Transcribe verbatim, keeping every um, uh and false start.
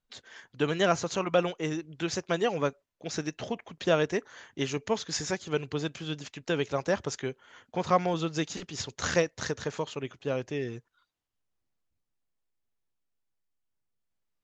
de manière à sortir le ballon. Et de cette manière, on va concéder trop de coups de pied arrêtés. Et je pense que c'est ça qui va nous poser le plus de difficultés avec l'Inter, parce que contrairement aux autres équipes, ils sont très très très forts sur les coups de pied arrêtés. Et...